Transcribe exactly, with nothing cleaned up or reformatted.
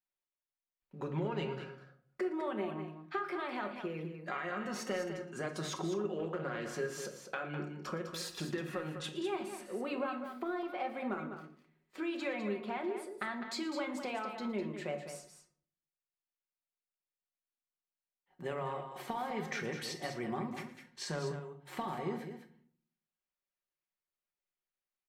Good morning. Good morning. How can I help you? I understand that the school organizes um, trips to different... Yes, we run five every month. Three during weekends and two Wednesday afternoon trips. There are five trips every month, so five